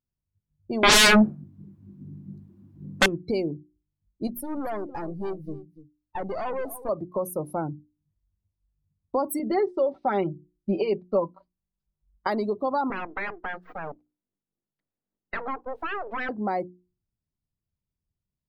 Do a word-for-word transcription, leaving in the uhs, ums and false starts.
e wan im tail. E too long and heavy. I dey always fall because of am. But e dey so fine, the ape talk, and e go cover my back back side. I go prefer drag my